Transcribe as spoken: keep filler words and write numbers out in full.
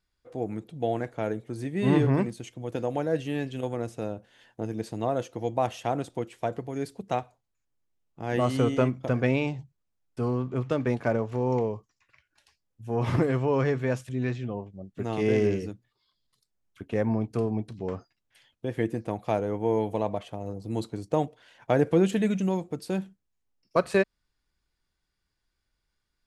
Pô, muito bom, né, cara? Inclusive, Uhum. Vinícius, acho que eu vou até dar uma olhadinha de novo nessa na trilha sonora. Acho que eu vou baixar no Spotify pra poder escutar. Nossa, eu Aí, tam ca- também, eu, eu também, cara, eu vou, vou, eu vou rever as trilhas de novo, mano, não, porque, beleza. porque é muito, muito boa. Perfeito, então, cara. Eu vou, vou lá baixar as músicas, então. Aí depois eu te ligo de novo, pode ser? Pode ser.